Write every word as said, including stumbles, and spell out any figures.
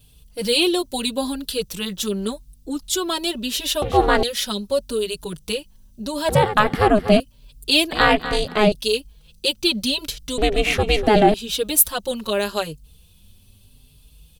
Rail ও পরিবহন ক্ষেত্রের জন্য উচ্চমানের বিশেষজ্ঞ মানের সম্পদ তৈরি করতে দুহাজার আঠারোতে এন আর টি আইকে একটি ডিমড টু বি বিশ্ববিদ্যালয় হিসেবে স্থাপন করা হয়।